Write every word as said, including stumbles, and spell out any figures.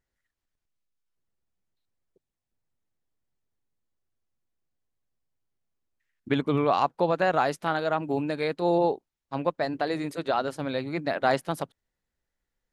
बिल्कुल बिल्कुल। आपको पता है राजस्थान अगर हम घूमने गए तो हमको पैंतालीस दिन से ज्यादा समय लगेगा, क्योंकि राजस्थान सब